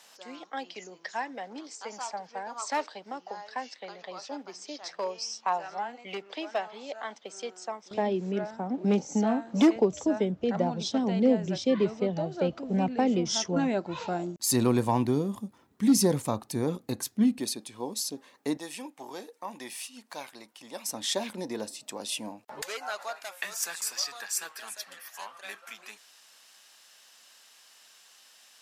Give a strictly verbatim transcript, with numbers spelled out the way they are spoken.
Puis un kilogramme à mille cinq cents vingt, ça vraiment comprendre les raisons de cette hausse. Avant, le prix variait entre sept cents francs et mille francs. Maintenant, dès qu'on trouve un peu d'argent, on est obligé de faire avec. On n'a pas le choix. Selon les vendeurs, plusieurs facteurs expliquent cette hausse et devient pour eux un défi car les clients s'acharnent de la situation. Un sac s'achète à cent trente mille francs, le prix d'un